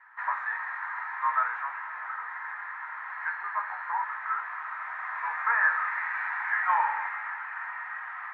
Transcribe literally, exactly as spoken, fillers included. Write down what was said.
passé dans la région du Poule. Je ne peux pas comprendre que nos frères du Nord